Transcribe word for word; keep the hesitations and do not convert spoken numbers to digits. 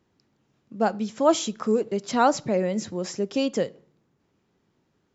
but before she could the child's parents was located